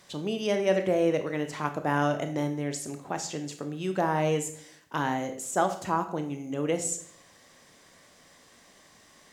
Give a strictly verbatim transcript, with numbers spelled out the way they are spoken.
social media the other day that we're going to talk about, and then there's some questions from you guys. Uh, self-talk when you notice